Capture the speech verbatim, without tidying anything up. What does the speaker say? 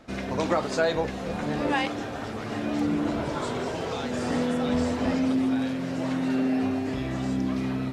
I'll go grab the table. All right.